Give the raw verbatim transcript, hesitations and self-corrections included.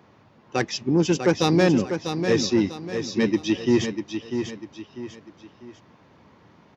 Θα ξυπνούσες πεθαμένο, εσύ, με την ψυχή σου.